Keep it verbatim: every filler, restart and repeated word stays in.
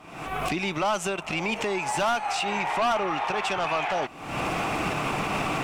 Filip Lazar trimite exact și farul trece în avantaj.